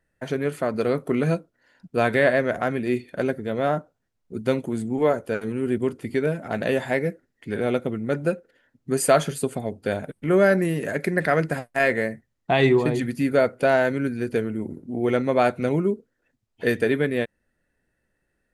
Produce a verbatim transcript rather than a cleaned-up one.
عشان يرفع الدرجات كلها. راح جاي عامل عامل ايه، قال لك يا جماعه قدامكم اسبوع تعملوا ريبورت كده عن اي حاجه لها علاقه بالماده، بس عشر صفح وبتاع، اللي هو يعني اكنك عملت حاجه يعني. ايوه شات جي ايوه. بي تي بقى بتاع اعملوا اللي تعملوه، ولما بعتناه له إيه تقريبا يعني